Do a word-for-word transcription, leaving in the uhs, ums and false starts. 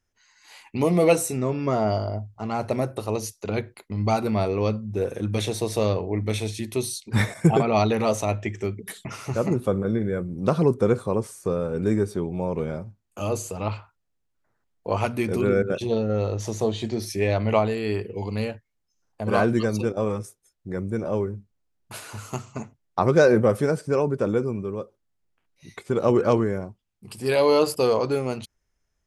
المهم بس ان هم، انا اعتمدت خلاص التراك من بعد ما الواد الباشا صاصا والباشا شيتوس عملوا عليه رقص على التيك توك. يا ابني الفنانين يا ابني دخلوا التاريخ خلاص، ليجاسي ومارو يعني. اه الصراحة، وحد يطول ال- الباشا صاصا وشيتوس يعملوا عليه اغنية، يعملوا عليه العيال دي جامدين رقصة. قوي يا اسطى، جامدين قوي. على فكره يبقى في ناس كتير قوي بتقلدهم دلوقتي، كتير قوي قوي يعني. كتير قوي يا اسطى يقعدوا